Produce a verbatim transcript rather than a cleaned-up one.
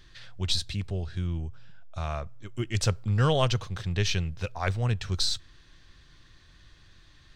which is people who, uh, it, it's a neurological condition that I've wanted to explore